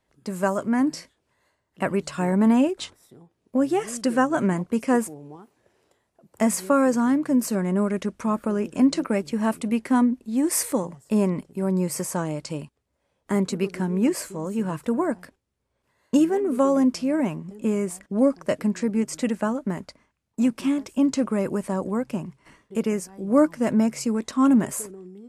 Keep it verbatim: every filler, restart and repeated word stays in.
Development at retirement age? Well, yes, development, because as far as I'm concerned, in order to properly integrate, you have to become useful in your new society. And to become useful, you have to work. Even volunteering is work that contributes to development. You can't integrate without working. It is work that makes you autonomous.